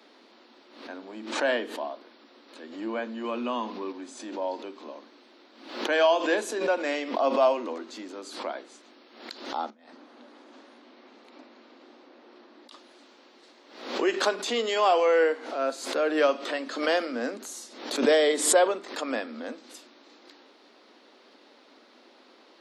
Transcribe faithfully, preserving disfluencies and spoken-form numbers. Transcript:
And we pray, Father, that you and you alone will receive all the glory. Pray all this in the name of our Lord Jesus Christ. Amen. We continue our uh, study of Ten Commandments. Today, seventh commandment.